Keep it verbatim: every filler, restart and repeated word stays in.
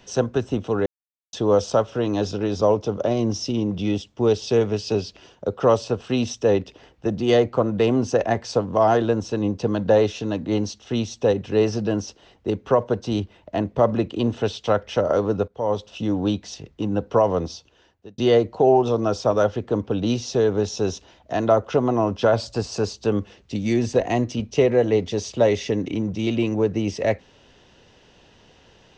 sympathy for who are suffering as a result of A N C-induced poor services across the Free State. The D A condemns the acts of violence and intimidation against Free State residents, their property and public infrastructure over the past few weeks in the province. The D A calls on the South African Police Services and our criminal justice system to use the anti-terror legislation in dealing with these acts.